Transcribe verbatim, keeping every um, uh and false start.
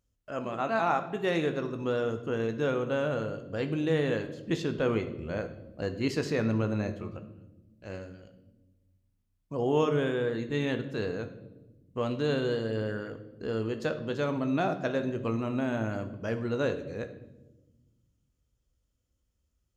ஆமா. அ அ அப்படி கேட்கறது ம இப்ப இத விட பைபிள்லயே எக்ஸ்பிளிசிட்டாவே இருக்குல்ல. அது ஜீசஸே அந்த மாரி தானே சொல்றாரு. அ ஒவ்வொரு இதையும் எடுத்து இப்போ வந்து அ விச்ச விபச்சாரம் பண்ணா கல்லெறிஞ்சு கொல்லணும்னு பைபிள்ல தான் இருக்கு.